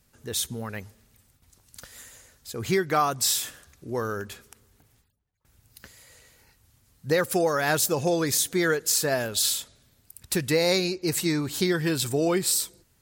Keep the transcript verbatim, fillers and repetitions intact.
this morning. So hear God's word. Therefore, as the Holy Spirit says, today, if you hear his voice,